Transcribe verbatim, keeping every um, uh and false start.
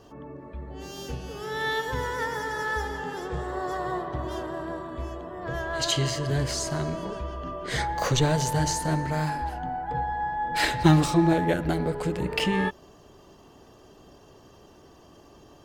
چیزی دستم بود، کجا از دستم رفت؟ من میخوام برگردم به کودکی.